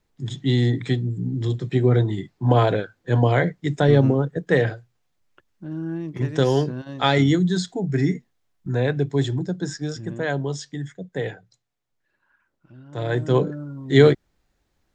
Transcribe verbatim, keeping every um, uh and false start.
E, que, do Tupi-Guarani. Mara é mar e Uhum. Tayamã é terra. Ah, Então, interessante. aí eu descobri, né, depois de muita pesquisa, que Uhum. Tayamã significa terra, tá? Então, Ah, eu,